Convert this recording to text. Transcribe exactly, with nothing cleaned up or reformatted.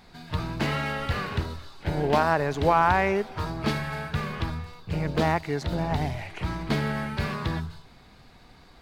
White is white and black is black.